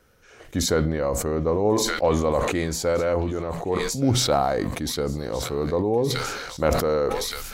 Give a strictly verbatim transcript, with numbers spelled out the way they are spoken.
kiszedni a föld alól, azzal a kényszerrel, hogy ugyanakkor muszáj kiszedni a föld alól, mert